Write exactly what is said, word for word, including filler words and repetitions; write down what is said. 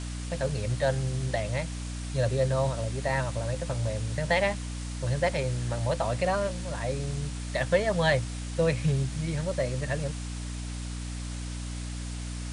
mấy thử nghiệm trên đàn ấy, như là piano hoặc là guitar hoặc là mấy cái phần mềm sáng tác á. Còn sáng tác thì mà mỗi tội cái đó lại trả phí ông ơi, tôi không có tiền để thử nghiệm.